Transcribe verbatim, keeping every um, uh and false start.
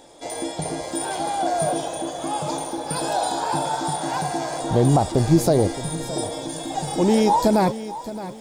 เน้นหมัดเป็นพิเศษโอ้นี่ขนาด